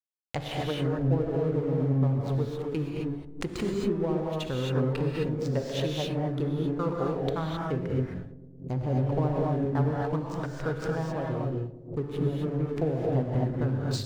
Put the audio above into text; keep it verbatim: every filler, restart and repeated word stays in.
As she ran forward on swift feet, the two watched her, were convinced that she had gained her old time figure and had acquired an eloquence of personality which never before had been hers.